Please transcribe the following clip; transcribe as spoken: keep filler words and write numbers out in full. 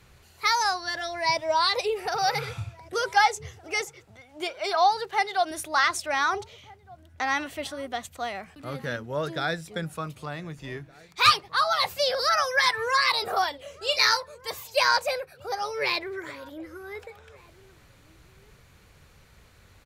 Hello, Little Red Riding Hood. Look, guys, because it all depended on this last round, and I'm officially the best player. Okay, well, guys, it's been fun playing with you. Hey, I want to see Little Red Riding Hood. You know, the skeleton Little Red Riding Hood.